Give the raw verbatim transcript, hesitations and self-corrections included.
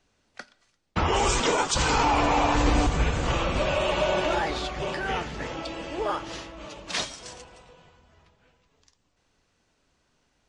Who's your girlfriend? Woof.